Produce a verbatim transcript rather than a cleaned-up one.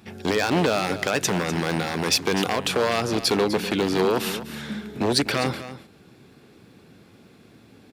Leander Greitemann, mein Name. Ich bin Autor, Soziologe, Philosoph, Musiker.